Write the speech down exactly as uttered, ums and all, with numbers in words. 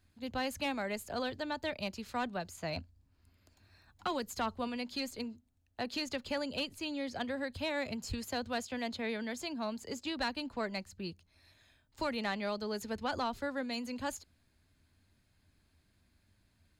by a scam artist alert them at their anti-fraud website. A Woodstock woman accused in, accused of killing eight seniors under her care in two southwestern Ontario nursing homes is due back in court next week. forty-nine-year-old Elizabeth Wetlaufer remains in custody.